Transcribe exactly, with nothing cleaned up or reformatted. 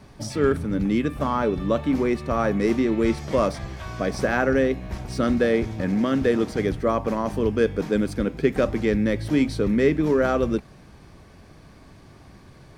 surf in the knee to thigh with Lucky Waist High, maybe a Waist Plus. By Saturday, Sunday, and Monday, looks like it's dropping off a little bit, but then it's going to pick up again next week. So maybe we're out of the